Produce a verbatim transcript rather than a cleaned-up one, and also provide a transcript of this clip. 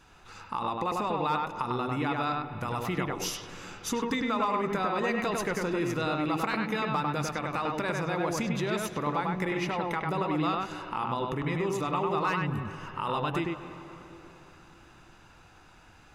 A la plaça del Blat, a la diada de la Firaus. Sortint de l'òrbita vallenca, els castellers de Vilafranca van descartar el tres a deu a Sitges, però van créixer al cap de la vila amb el primer dos de nou de l'any. A la mateixa